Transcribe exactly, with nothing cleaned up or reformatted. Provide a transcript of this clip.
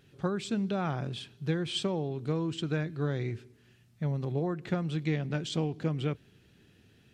person dies, their soul goes to that grave. And when the Lord comes again, that soul comes up.